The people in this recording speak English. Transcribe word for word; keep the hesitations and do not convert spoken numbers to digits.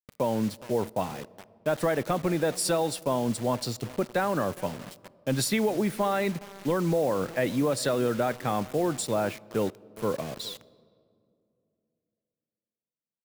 Phones for five. That's right, a company that sells phones wants us to put down our phones. And to see what we find, learn more at uscellular.com forward slash built for us.